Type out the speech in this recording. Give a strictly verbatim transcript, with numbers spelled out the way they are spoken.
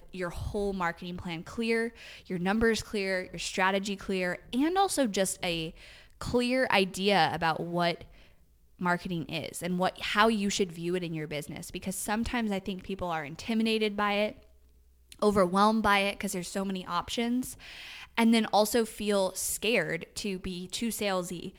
your whole marketing plan clear, your numbers clear, your strategy clear, and also just a clear idea about what marketing is and what how you should view it in your business. Because sometimes I think people are intimidated by it, overwhelmed by it because there's so many options, and then also feel scared to be too salesy,